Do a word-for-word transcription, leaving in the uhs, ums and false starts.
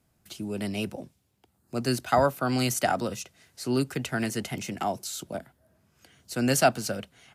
he would enable. With his power firmly established, so Luke could turn his attention elsewhere. So in this episode,